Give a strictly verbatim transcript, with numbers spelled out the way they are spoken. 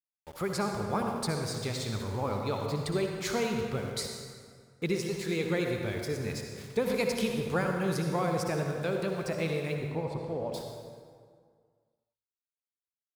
For example, why not turn the suggestion of a royal yacht into a trade boat? It is literally a gravy boat, isn't it? Don't forget to keep the brown-nosing royalist element, though. Don't want to alienate the core support.